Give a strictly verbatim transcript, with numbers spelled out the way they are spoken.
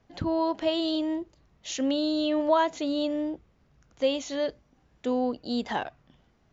to pain me what's in this do eater.